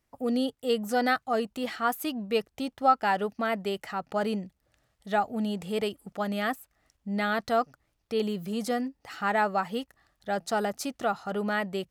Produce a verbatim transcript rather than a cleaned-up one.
उनी एकजना ऐतिहासिक व्यक्तित्वका रूपमा देखा परिन् र उनी धेरै उपन्यास, नाटक, टेलिभिजन धारावाहिक र चलचित्रहरूमा देखा